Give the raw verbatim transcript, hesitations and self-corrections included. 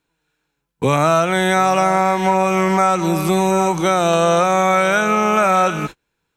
وهل يعلم المرزوق إلا